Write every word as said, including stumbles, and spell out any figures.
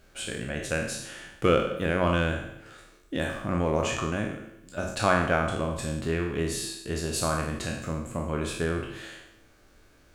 absolutely made sense. But, you know, on a yeah, on a more logical note, uh, tying him down to a long-term deal is is a sign of intent from, from Huddersfield.